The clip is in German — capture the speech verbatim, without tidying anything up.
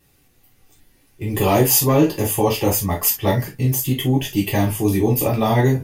In Greifswald erforscht das Max-Planck-Institut die Kernfusionsanlage